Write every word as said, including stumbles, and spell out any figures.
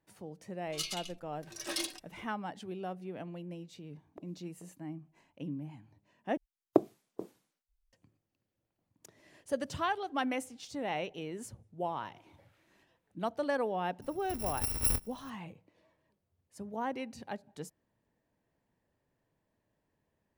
today, Father God, of how much we love you and we need you. In Jesus' name, amen. Okay. So the title of my message today is Why? Not the letter Y, but the word why. Why? So why did I just...